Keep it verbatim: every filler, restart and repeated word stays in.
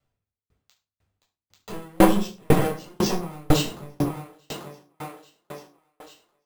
Можешь